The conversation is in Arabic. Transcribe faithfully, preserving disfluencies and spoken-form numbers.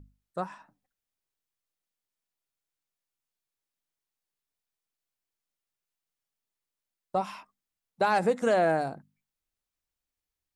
صح. صح. ده على فكرة